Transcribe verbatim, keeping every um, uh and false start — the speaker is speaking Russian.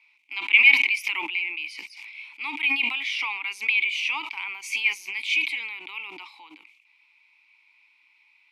например, триста рублей в месяц. Но при небольшом размере счета она съест значительную долю дохода.